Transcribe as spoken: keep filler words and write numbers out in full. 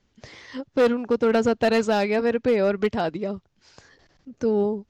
फिर उनको थोड़ा सा तरस आ गया मेरे पे और बिठा दिया। तो